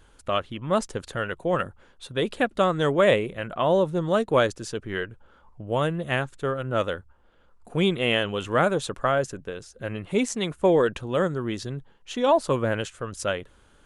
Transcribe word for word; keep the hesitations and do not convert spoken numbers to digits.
thought he must have turned a corner, so they kept on their way, and all of them likewise disappeared, one after another. Queen Anne was rather surprised at this, and in hastening forward to learn the reason, she also vanished from sight.